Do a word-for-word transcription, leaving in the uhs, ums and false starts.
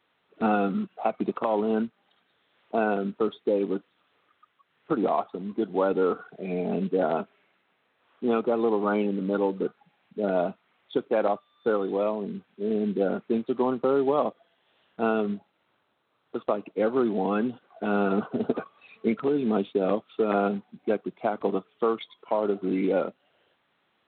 Um, happy to call in. Um, first day was pretty awesome, good weather, and, uh, you know, got a little rain in the middle, but uh, shook that off fairly well, and, and uh, things are going very well. Um, looks like everyone, uh, including myself, uh, got to tackle the first part of the uh,